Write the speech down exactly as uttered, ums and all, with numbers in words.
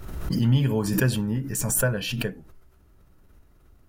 Il immigre aux États-Unis et s'installe à Chicago.